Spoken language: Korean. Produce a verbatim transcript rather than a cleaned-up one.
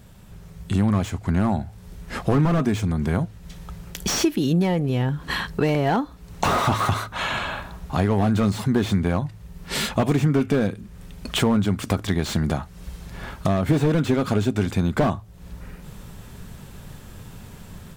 이혼하셨군요. 얼마나 되셨는데요? 십이 년이요. 왜요? 아, 이거 완전 선배신데요. 앞으로 힘들 때 조언 좀 부탁드리겠습니다. 아, 회사 일은 제가 가르쳐 드릴 테니까